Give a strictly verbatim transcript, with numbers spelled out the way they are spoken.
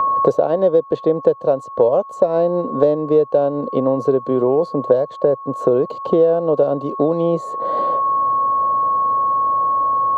Das eine wird bestimmt der Transport sein, wenn wir dann in unsere Büros und Werkstätten zurückkehren oder an die Unis.